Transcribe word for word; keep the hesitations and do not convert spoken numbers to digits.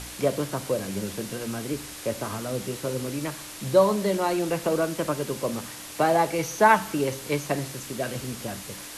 Ya tú estás fuera, y en el centro de Madrid, que estás al lado de Tirso de Molina, donde no hay un restaurante para que tú comas, para que sacies esa necesidad de hincharte.